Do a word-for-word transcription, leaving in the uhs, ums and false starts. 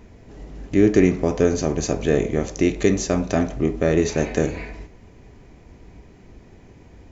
due to the importance of the subject you have taken some time to prepare this letter